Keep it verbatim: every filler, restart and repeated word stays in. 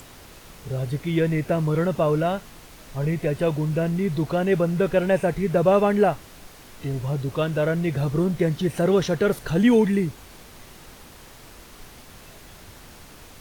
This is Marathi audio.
राजकीय नेता मरण पावला आणि त्याच्या गुंडांनी दुकाने बंद करण्यासाठी दबाव आणला तेव्हा दुकानदारांनी घाबरून त्यांची सर्व शटर्स खाली ओढली.